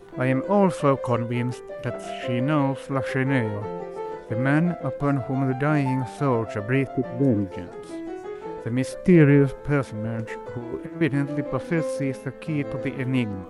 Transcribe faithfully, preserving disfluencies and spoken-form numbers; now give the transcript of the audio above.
I am also convinced that she knows Lacheneur, the man upon whom the dying soldier breathed vengeance, the mysterious personage who evidently possesses the key to the enigma.